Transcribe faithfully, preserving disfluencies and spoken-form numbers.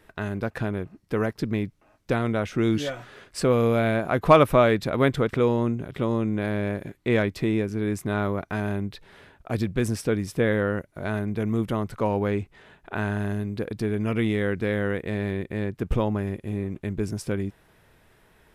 and that kind of directed me down that route. Yeah. So uh, I qualified. I went to Athlone, Athlone uh, A I T as it is now, and I did business studies there, and then moved on to Galway and did another year there, a, a diploma in, in business studies.